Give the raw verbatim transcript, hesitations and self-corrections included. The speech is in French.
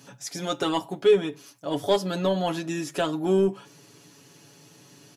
Excuse-moi de t'avoir coupé, mais en France, maintenant, manger des escargots,